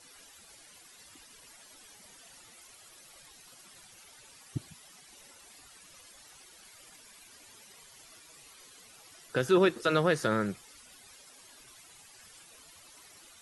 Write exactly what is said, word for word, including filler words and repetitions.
可是会真的会省很